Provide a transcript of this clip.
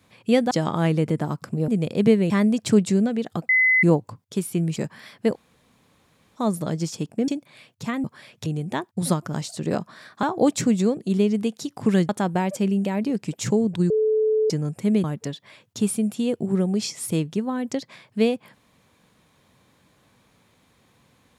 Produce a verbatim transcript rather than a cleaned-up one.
Ya da ailede de akmıyor. Yani ebeveyn kendi çocuğuna bir ak yok. Kesilmiş ve fazla acı çekmem için kendi kendinden uzaklaştırıyor. Ha, o çocuğun ilerideki kuracı. Hatta Bert Hellinger diyor ki çoğu duygunun temeli vardır. Kesintiye uğramış sevgi vardır ve